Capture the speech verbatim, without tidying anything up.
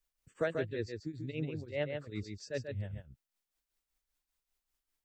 friend of his, whose name was Damocles, said to him,